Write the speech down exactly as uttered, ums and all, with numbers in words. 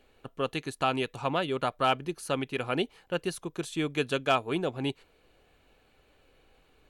प्रत्येक स्थानीय तहमा एउटा प्राविधिक समिति रहने र त्यसको कृषियोग्य जग्गा होइन भनी